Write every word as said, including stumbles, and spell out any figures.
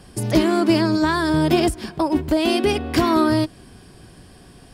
Still being loudest, oh baby, call it.